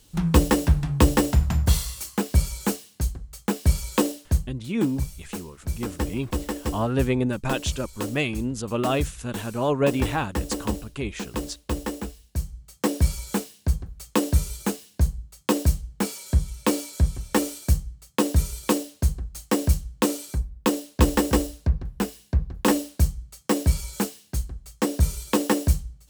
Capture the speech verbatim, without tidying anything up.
And you, if you will forgive me, are living in the patched-up remains of a life that had already had its complications.